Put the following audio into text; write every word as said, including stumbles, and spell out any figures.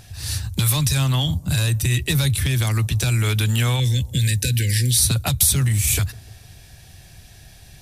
de vingt et un ans, a été évacué vers l'hôpital de Niort en état d'urgence absolue.